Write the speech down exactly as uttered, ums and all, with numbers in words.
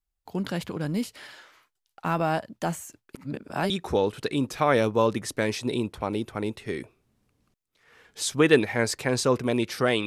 Grundrechte oder nicht. Aber das equal to the entire world expansion in twenty twenty-two. Sweden has cancelled many trains